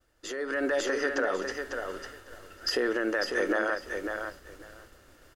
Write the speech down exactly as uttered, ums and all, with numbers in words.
Zeven en dertig getrouwd. zevenendertig, nou, nou,